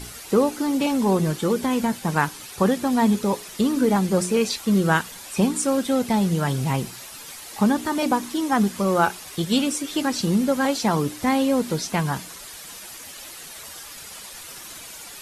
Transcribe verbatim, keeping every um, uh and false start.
同訓連合の状態だったが、ポルトガルとイングランド正式には戦争状態にはいない。このためバッキンガム公はイギリス東インド会社を訴えようとしたが、